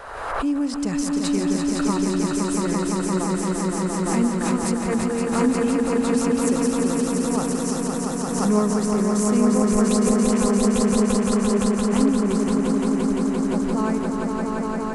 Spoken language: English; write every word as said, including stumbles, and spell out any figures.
He was destitute of common necessities and consequently unable to subsist as he was, nor was there a single person any reason applied